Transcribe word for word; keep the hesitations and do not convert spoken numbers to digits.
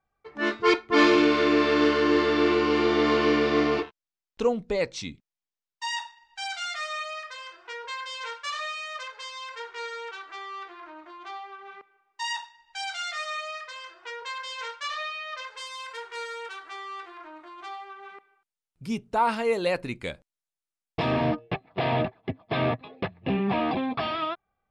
Trompete. Guitarra elétrica.